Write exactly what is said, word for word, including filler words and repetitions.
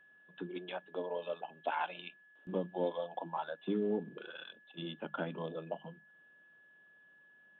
ትግርኛ ትገብሮ ዘለኹም ጻዕሪ በጎበንኩም ማለት እዩ እቲ ተካይዶ ዘለኹም